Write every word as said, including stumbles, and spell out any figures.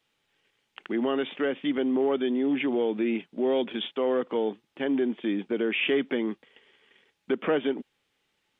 We want to stress even more than usual the world historical tendencies that are shaping the present